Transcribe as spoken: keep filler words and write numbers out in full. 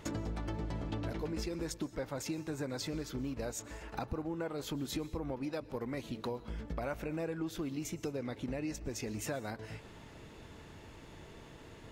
La Comisión de Estupefacientes de Naciones Unidas aprobó una resolución promovida por México para frenar el uso ilícito de maquinaria especializada